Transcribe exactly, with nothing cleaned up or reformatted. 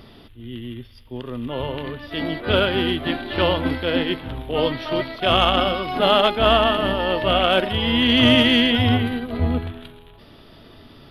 И с курносенькой девчонкой он, шутя, заговорил.